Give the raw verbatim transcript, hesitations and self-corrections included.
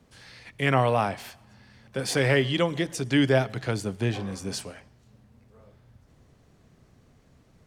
in our life that say, hey, you don't get to do that because the vision is this way.